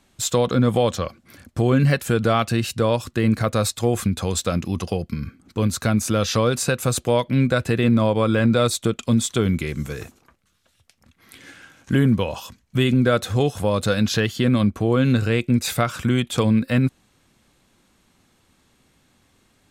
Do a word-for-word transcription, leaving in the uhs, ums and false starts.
Stort in Worte. Polen hätt verdatigt doch den Katastrophentostand utropen. Bundeskanzler Scholz hätt versprochen, dass er den Norberländer stütt und stön geben will. Lüneburg. Wegen dat Hochwater in Tschechien und Polen regend Fachlüt und en